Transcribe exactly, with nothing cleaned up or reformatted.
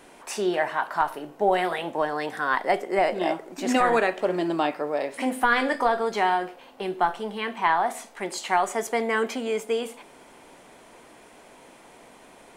tea or hot coffee, boiling, boiling hot. That, that, yeah. just Nor would I put them in the microwave. Can find the Gluggle Jug in Buckingham Palace. Prince Charles has been known to use these.